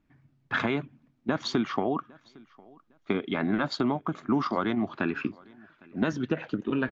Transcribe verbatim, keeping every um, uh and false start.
تخيل، نفس الشعور، في يعني نفس الموقف له شعورين مختلفين. الناس بتحكي بتقول لك